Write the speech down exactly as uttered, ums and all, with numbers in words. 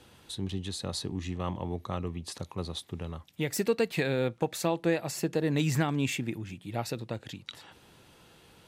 Musím říct, že si asi užívám avokádo víc takhle za studena. Jak si to teď popsal, to je asi tedy nejznámější využití, dá se to tak říct?